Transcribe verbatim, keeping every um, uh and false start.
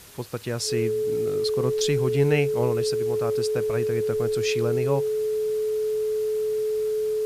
v podstatě asi skoro tři hodiny, ono než se vymotáte z té Prahy, tak je to jako něco šíleného.